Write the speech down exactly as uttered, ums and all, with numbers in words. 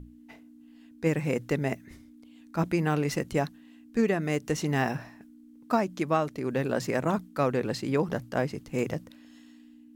perheettemme kapinalliset ja pyydämme, että sinä kaikki valtiudellasi ja rakkaudellasi johdattaisit heidät